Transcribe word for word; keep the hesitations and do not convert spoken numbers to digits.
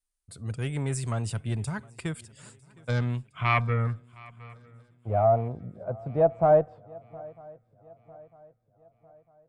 Mit regelmäßig meine ich, ich habe jeden Tag gekifft, ähm, habe ja, zu der Zeit